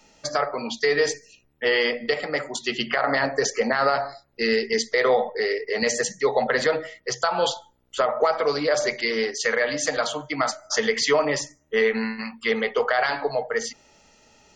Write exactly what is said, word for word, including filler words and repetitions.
estar con ustedes. Eh, déjenme justificarme antes que nada, eh, espero eh, en este sentido comprensión. Estamos o sea, cuatro días de que se realicen las últimas elecciones eh, que me tocarán como presidente